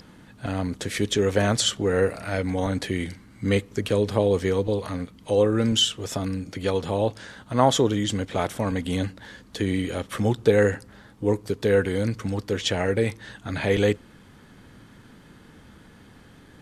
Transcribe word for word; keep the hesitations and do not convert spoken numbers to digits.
um, to future events where I'm willing to make the Guildhall available and all rooms within the Guildhall, and also to use my platform again to uh, promote their work that they're doing, promote their charity and highlight